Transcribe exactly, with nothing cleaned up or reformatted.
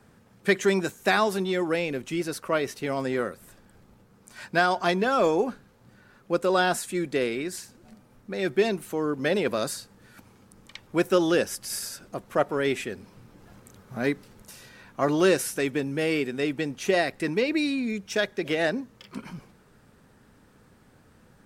picturing the thousand-year reign of Jesus Christ here on the earth. Now, I know what the last few days may have been for many of us with the lists of preparation, right? Our lists, they've been made and they've been checked and maybe checked again.